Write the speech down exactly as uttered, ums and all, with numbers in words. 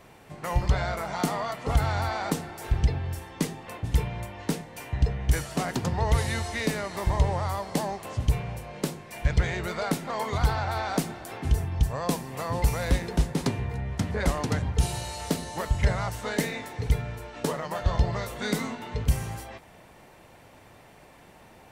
No matter how I try, it's like the more you give, the more I want. And baby, that's no lie. Oh no, baby. Tell me, what can I say? What am I gonna do?